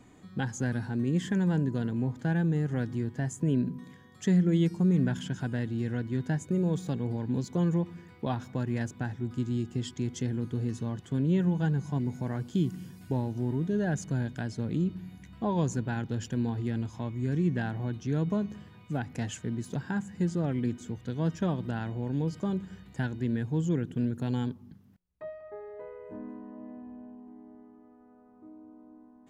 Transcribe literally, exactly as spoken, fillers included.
محضر همه شنوندگان محترم رادیو تصنیم، چهل و یکمین بخش خبری رادیو تصنیم استان هرمزگان رو با اخباری از پهلوگیری کشتی چهل و دو هزار تنی روغن خام خوراکی با ورود دستگاه قضایی، آغاز برداشت ماهیان خاویاری در حاجی‌آباد و کشف بیست و هفت هزار لیتر سوخت قاچاق در هرمزگان تقدیم حضورتون میکنم.